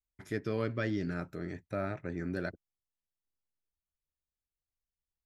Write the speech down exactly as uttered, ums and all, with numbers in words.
que todo es vallenato en esta región de la...